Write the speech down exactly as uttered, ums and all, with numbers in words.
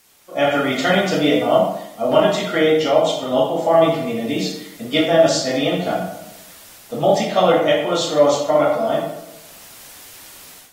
After returning to Vietnam, I wanted to create jobs for local farming communities and give them a steady income. The multicolored Equa Straws product line